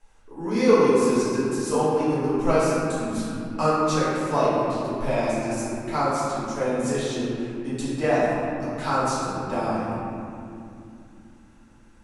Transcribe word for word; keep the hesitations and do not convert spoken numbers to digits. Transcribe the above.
Real existence is only in the present whose unchecked flight into the past is a constant transition into death, a constant dying.